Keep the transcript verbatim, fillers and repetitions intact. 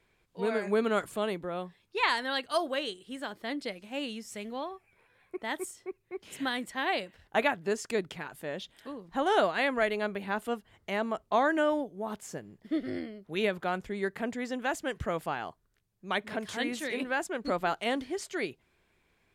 Or, women women aren't funny, bro. Yeah, and they're like, oh, wait, he's authentic. Hey, you single? That's, that's my type. I got this good catfish. Ooh. Hello, I am writing on behalf of Am Arno Watson. We have gone through your country's investment profile. My, my country's country. investment profile and history.